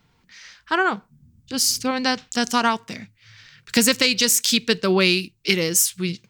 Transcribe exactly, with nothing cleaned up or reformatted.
I don't know. Just throwing that, that thought out there. Because if they just keep it the way it is, we